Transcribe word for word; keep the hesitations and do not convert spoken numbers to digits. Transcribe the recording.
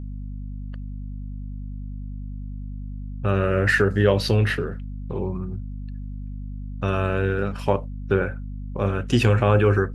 呃，是比较松弛。嗯，呃，好，对，呃，地形上就是